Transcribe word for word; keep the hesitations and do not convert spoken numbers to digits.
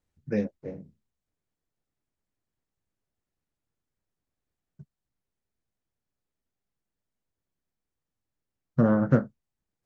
네, 네. 아,